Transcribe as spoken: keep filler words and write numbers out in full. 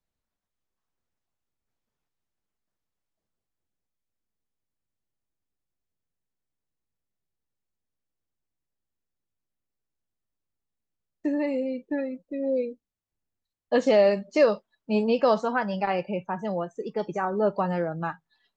对对对，而且就你你跟我说话，你应该也可以发现我是一个比较乐观的人嘛。